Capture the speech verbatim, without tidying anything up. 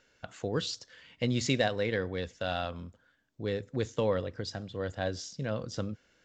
forced. And you see that later with um with with Thor. Like Chris Hemsworth has, you know, some